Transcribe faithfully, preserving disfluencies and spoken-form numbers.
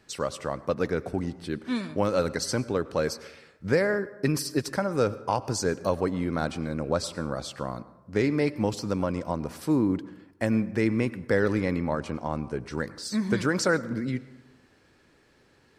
restaurant, but like a 고깃집, mm. one uh, like a simpler place. There, it's kind of the opposite of what you imagine in a Western restaurant. They make most of the money on the food, and they make barely any margin on the drinks. Mm-hmm. The drinks are you.